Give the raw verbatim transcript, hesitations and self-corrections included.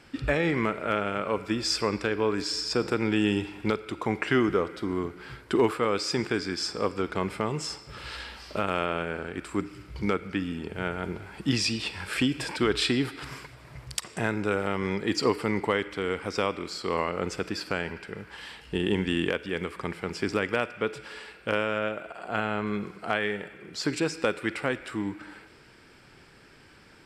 The aim uh, of this roundtable is certainly not to conclude or to, to offer a synthesis of the conference. Uh, it would not be an easy feat to achieve, and um, it's often quite uh, hazardous or unsatisfying to, in the, at the end of conferences like that. But uh, um, I suggest that we try to